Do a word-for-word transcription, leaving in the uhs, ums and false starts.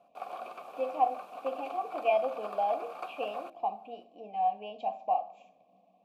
They come they can come together to learn train compete in a range of sports